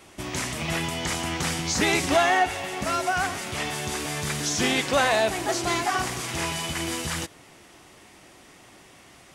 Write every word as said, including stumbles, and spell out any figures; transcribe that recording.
Chiclete, chiclete.